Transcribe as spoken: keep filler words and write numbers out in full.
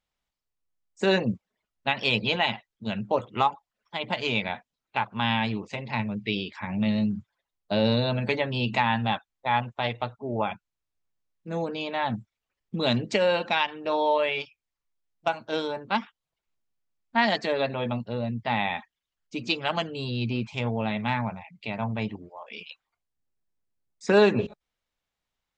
ซึ่งนางเอกนี่แหละเหมือนปลดล็อกให้พระเอกอะกลับมาอยู่เส้นทางดนตรีอีกครั้งหนึ่งเออมันก็จะมีการแบบการไปประกวดนู่นนี่นั่นเหมือนเจอกันโดยบังเอิญปะน่าจะเจอกันโดยบังเอิญแต่จริงๆแล้วมันมีดีเทลอะไรมากกว่านั้นแกต้องไปดูเอาเองซึ่ง